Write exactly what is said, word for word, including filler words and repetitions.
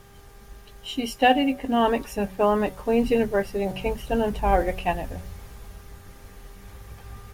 She studied economics and film at Queen's University in Kingston, Ontario, Canada.